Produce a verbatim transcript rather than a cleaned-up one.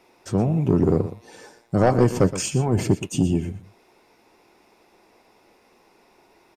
de leur raréfaction effective.